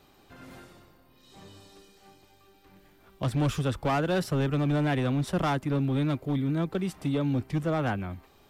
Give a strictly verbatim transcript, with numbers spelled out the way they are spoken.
Els Mossos d'Esquadra celebren el mil·lenari de Montserrat i l'Almudena acull una eucaristia amb motiu de la Dana.